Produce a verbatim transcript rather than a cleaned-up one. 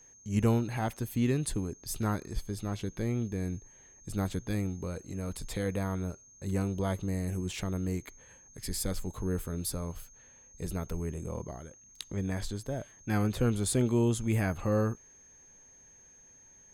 you don't have to feed into it. It's not, if it's not your thing, then it's not your thing. But, you know, to tear down a, a young black man who was trying to make a successful career for himself is not the way to go about it. And that's just that. Now, in terms of singles, we have Her.